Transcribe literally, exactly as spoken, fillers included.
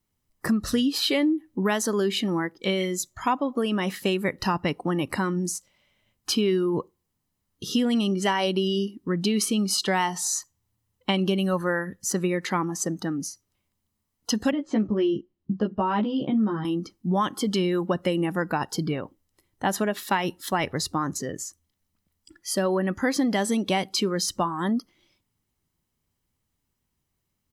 Completion resolution work is probably my favorite topic when it comes to healing anxiety, reducing stress, and getting over severe trauma symptoms. To put it simply, the body and mind want to do what they never got to do. That's what a fight-flight response is. So when a person doesn't get to respond